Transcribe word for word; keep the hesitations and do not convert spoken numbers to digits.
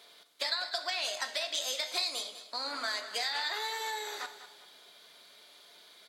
Get out the way, a baby ate a penny. Oh my God.